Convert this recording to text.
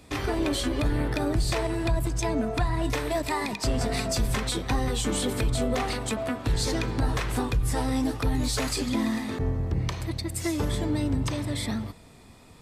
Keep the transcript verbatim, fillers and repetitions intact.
婚宴时温柔下日落在家门外独留台，记着妻夫之爱，孰是非之问，绝不什么风采，那官人笑起来，他这次有时没能接得上。